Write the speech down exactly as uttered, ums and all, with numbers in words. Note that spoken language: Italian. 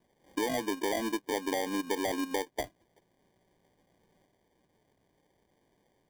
pieno di grandi problemi della libertà.